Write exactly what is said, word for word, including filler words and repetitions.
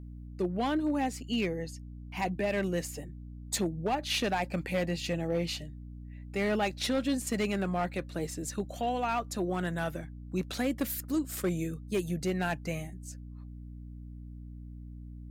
The one who has ears had better listen. To what should I compare this generation? They are like children sitting in the marketplaces who call out to one another, "We played the flute for you, yet you did not dance."